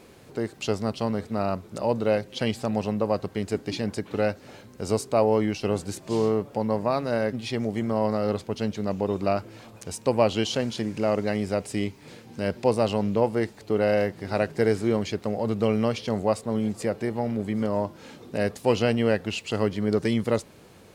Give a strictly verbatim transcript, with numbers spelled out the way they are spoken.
Tych przeznaczonych na Odrę, część samorządowa to pięćset tysięcy, które zostało już rozdysponowane. Dzisiaj mówimy o rozpoczęciu naboru dla stowarzyszeń, czyli dla organizacji pozarządowych, które charakteryzują się tą oddolnością, własną inicjatywą. Mówimy o tworzeniu, jak już przechodzimy do tej infrastruktury,